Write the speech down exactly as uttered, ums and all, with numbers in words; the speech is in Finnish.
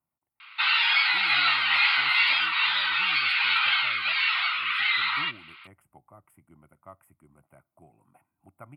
Ylihuomenna keskiviikkona eli viidestoista päivä on sitten Duuni Expo kaksituhattakaksikymmentäkolme. Mutta